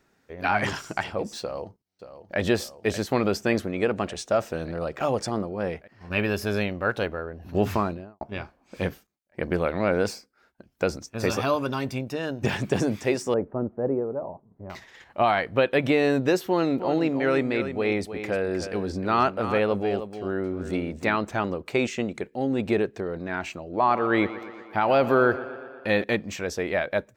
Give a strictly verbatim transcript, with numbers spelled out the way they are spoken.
You know, I, I hope so. So I just so, it's just one of those things when you get a bunch of stuff in, they're like, oh, it's on the way. Well, maybe this isn't even birthday bourbon. We'll find out. Yeah. If you'll be like, well, this doesn't it's taste a like, hell of a nineteen ten. Doesn't taste like Funfetti at all. Yeah. All right, but again, this one, one only merely made, made waves because, because it was not, was not available, available through the downtown location. You could only get it through a national lottery. However, and, and should I say, yeah, at